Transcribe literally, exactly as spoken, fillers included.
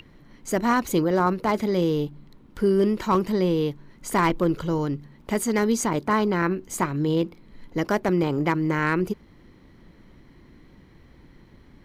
สภาพสิ่งแวดล้อมใต้ทะเลพื้นท้องทะเลทรายปนโคลนทัศนวิสัยใต้น้ำสามเมตรแล้วก็ตำแหน่งดำน้ำที่